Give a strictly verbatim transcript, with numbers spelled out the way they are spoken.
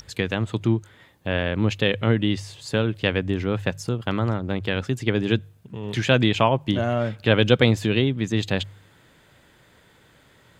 ce que t'aimes. Surtout, euh, moi, j'étais un des seuls qui avait déjà fait ça, vraiment, dans, dans les carrosseries, qui avait déjà mm. touché à des chars, puis ah ouais. qui avait déjà peinturé, puis j'étais